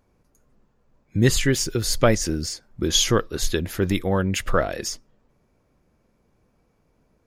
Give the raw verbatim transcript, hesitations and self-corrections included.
"Mistress of Spices" was shortlisted for the Orange Prize.